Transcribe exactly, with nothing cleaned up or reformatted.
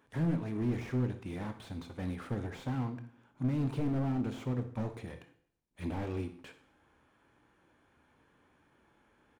Apparently reassured at the absence of any further sound, a man came around a sort of bulkhead, and I leaped.